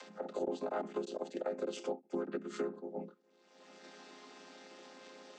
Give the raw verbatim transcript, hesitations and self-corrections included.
hat großen Einfluss auf die Altersstruktur in der Bevölkerung.